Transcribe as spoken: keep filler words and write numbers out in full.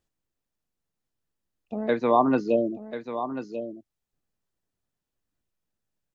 هي بتبقى عاملة ازاي هنا؟ هي بتبقى عاملة ازاي هنا؟